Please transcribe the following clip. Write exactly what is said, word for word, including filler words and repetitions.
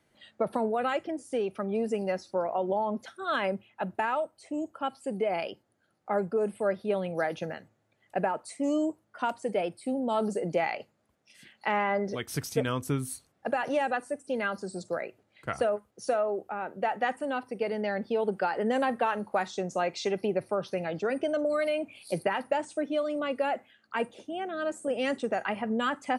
But from what I can see from using this for a long time, about two cups a day are good for a healing regimen. About two cups a day, two mugs a day. And like sixteen so, ounces? About, yeah, about sixteen ounces is great. Okay. So so uh, that that's enough to get in there and heal the gut. And then I've gotten questions like, should it be the first thing I drink in the morning? Is that best for healing my gut? I can't honestly answer that. I have not tested